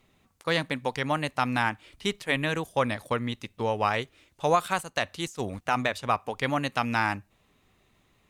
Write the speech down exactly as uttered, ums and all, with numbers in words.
ก็ยังเป็นโปเกมอนในตำนานที่เทรนเนอร์ทุกคนเนี่ยควรมีติดตัวไว้เพราะว่าค่าสแตทที่สูงตามแบบฉบับโปเกมอนในตำนาน